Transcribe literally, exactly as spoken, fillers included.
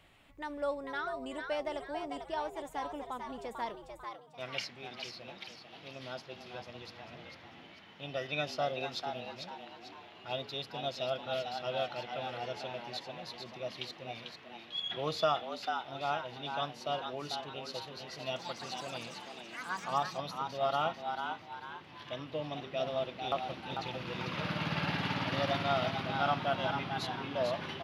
పట్నంలో ఉన్న నిరుపేదలకు నిత్యావసర సరుకులు పంపిణీ చేశారు. నేను రజనీకాంత్ సార్ ఏం స్టూడెంట్ ఆయన చేస్తున్న సేవా సేవా కార్యక్రమాన్ని ఆదర్శంగా తీసుకొని స్ఫూర్తిగా తీసుకుని రోసా అనగా Rajinikanth sir old students association ఏర్పాటు చేసుకొని ఆ సంస్థ ద్వారా ఎంతోమంది పేదవారికి పంపిణీ చేయడం జరిగింది. అదేవిధంగా బంగారంపేట ఎంబీపీ స్కూల్లో